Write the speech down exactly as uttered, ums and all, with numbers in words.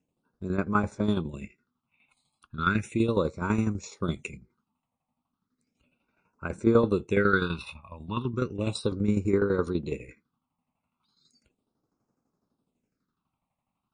and at my family, and I feel like I am shrinking. I feel that there is a little bit less of me here every day.